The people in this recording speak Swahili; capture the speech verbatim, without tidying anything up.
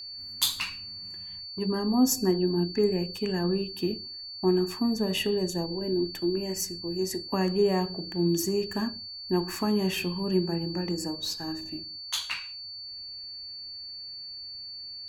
Jumamosi na Jumapili ya kila wiki, wanafunzi wa shule za bweni hutumia siku hizi kwa ajili ya kupumzika na kufanya shughuli mbalimbali za usafi.